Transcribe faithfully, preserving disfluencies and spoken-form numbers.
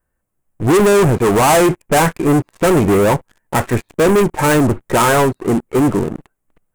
Willow has arrived back in Sunnydale after spending time with Giles in England.